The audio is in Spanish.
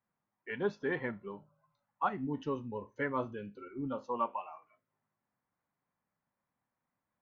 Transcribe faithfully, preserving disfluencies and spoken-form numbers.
En este ejemplo, hay muchos morfemas dentro de una sola palabra.